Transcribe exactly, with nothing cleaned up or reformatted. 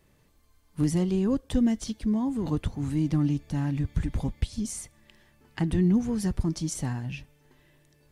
vous allez automatiquement vous retrouver dans l'état le plus propice à de nouveaux apprentissages,